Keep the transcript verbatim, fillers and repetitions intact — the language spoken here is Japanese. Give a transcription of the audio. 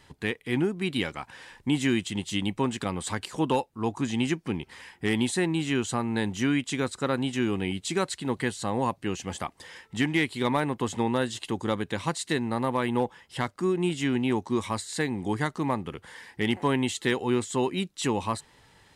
で エヌビディア がにじゅういちにち日本時間の先ほどろくじにじゅっぷんに、えー、にせんにじゅうさんねんじゅういちがつからにじゅうよねんいちがつ期の決算を発表しました。純利益が前の年の同じ時期と比べて はちてんななばいのひゃくにじゅうにおくはっせんごひゃくまんドル、えー、日本円にしておよそいっちょうはっせん